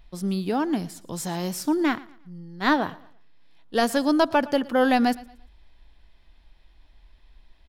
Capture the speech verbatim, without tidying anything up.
dos millones. O sea, es una nada. La segunda parte del problema es